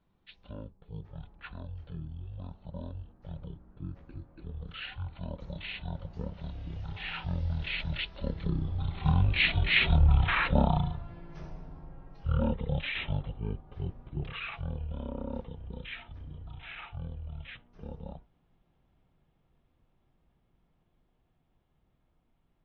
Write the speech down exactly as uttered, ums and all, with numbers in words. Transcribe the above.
está aproveitando uma grande período conhecida reserva de munições estadunidenses sem e a reserva proporciona armas e munições para